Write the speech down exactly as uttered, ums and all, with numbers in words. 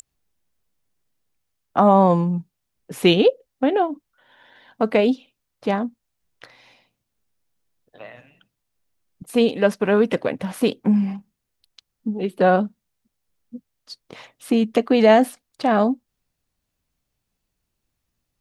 Um, sí, bueno, ok, ya. Eh, Sí, los pruebo y te cuento. Sí. Mm, listo. Sí, te cuidas. Chao.